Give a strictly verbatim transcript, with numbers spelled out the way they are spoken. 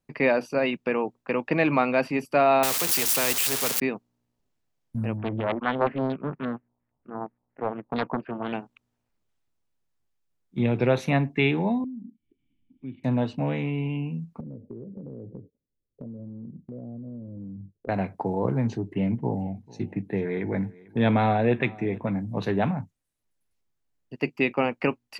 queda hasta ahí, pero creo que en el manga sí está, pues sí está hecho ese partido. Pero pues ya el manga sí, mm, mm, no, realmente no consumo nada. Y otro así antiguo, y que no es muy conocido, pero pues también lo dan en Caracol en su tiempo, City T V, bueno, se llamaba Detective Conan, o se llama. Detective Conan, creo,